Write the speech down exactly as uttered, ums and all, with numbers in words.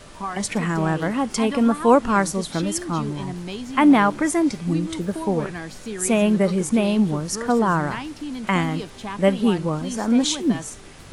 Master, however, had taken the four parcels from his comrade, and now presented him to the four, saying that his name was Kalara, and that he was a machinist.